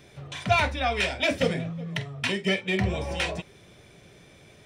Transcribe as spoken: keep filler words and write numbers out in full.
Start it away. Listen to me. Me get the no seat.